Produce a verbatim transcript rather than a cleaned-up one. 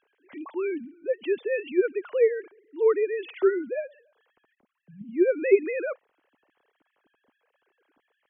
conclude that just as you have declared, Lord, it is true that you have made man a